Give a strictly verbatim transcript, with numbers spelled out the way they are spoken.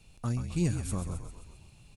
I hear, Father.